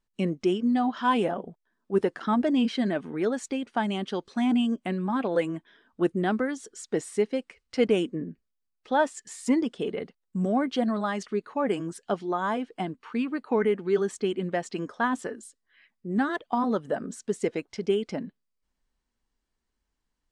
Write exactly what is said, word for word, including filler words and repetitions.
in Dayton, Ohio, with a combination of real estate financial planning and modeling with numbers specific to Dayton, plus syndicated, more generalized recordings of live and pre-recorded real estate investing classes, not all of them specific to Dayton.